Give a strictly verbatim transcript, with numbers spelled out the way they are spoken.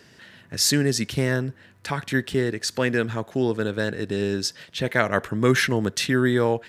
As soon as you can, talk to your kid, explain to them how cool of an event it is, check out our promotional material,